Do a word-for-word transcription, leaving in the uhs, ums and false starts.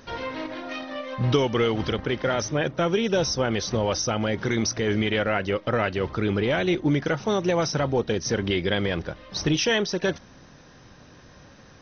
Доброе утро, прекрасная Таврида. С вами снова самое крымское в мире радио, радио Крым Реалии. У микрофона для вас работает Сергей Громенко. Встречаемся как...